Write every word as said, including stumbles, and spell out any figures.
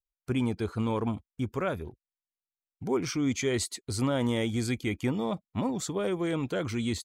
принятых норм и правил. Большую часть знания о языке кино мы усваиваем также,